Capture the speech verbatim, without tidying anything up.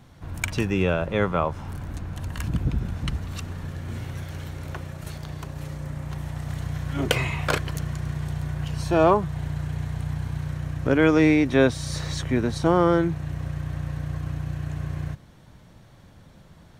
to the uh, air valve. Okay, so literally just screw this on.